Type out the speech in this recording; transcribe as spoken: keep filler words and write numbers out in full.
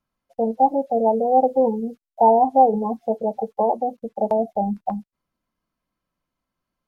En territorio de Verdún, cada reino se preocupó de su propia defensa.